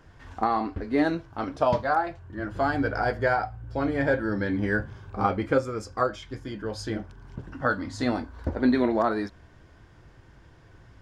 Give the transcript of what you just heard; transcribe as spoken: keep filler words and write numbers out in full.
Um, again, I'm a tall guy. You're going to find that I've got plenty of headroom in here uh, because of this arched cathedral ceiling. Pardon me, ceiling. I've been doing a lot of these